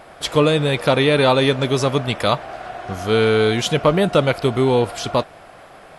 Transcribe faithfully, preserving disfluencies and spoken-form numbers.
kolejnej kariery, ale jednego zawodnika. W, już nie pamiętam, jak to było w przypadku